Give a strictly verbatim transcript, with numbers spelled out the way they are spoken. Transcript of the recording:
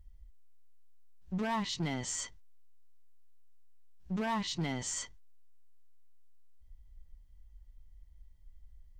brashness, brashness.